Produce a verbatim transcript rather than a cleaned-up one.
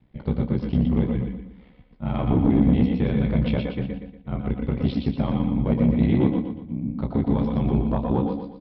кто такой Скинни-Бройд. Вы были вместе на Камчатке, практически там в один период. Какой-то у вас там был поход.